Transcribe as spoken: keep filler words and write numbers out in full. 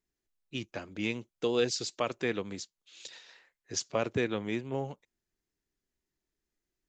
Y también todo eso es parte de lo mismo. Es parte de lo mismo.